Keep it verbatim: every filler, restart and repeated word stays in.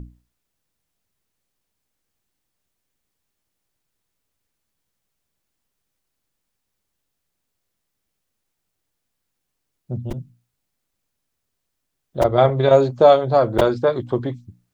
Hı hı. Ya ben birazcık daha Ümit abi birazcık daha ütopik